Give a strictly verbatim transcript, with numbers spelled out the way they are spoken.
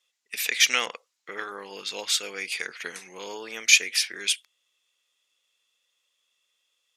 A fictional Earl is also a character in William Shakespeare's